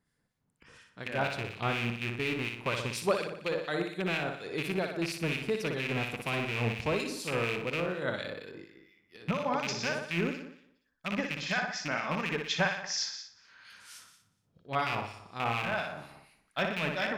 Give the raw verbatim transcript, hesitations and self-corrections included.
I got you on your baby questions. What, but are you gonna, if you got this many kids, like, are you gonna have to find your own place or whatever? No, I'm set, dude. I'm getting checks now. I'm gonna get checks. Wow. Um, yeah. I can like I can